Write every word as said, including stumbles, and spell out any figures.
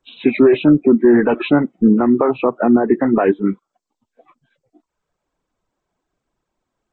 situation to the reduction in numbers of American bison.